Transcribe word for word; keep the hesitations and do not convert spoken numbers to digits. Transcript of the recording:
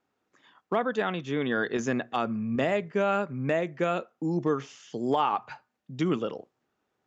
Robert Downey Junior is in a mega, mega uber flop Doolittle.